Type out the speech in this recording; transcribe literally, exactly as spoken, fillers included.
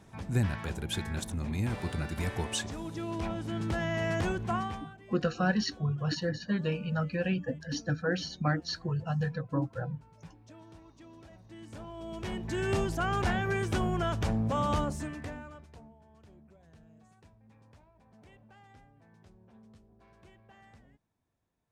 δεν απέτρεψε την αστυνομία από το να τη διακόψει. Kudafari School was yesterday inaugurated as the first smart school under the program.